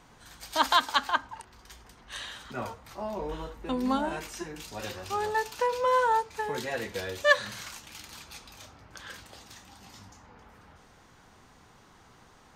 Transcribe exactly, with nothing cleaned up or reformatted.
No. Oh, let the mata. Whatever. Oh, let the mata. Forget it, guys.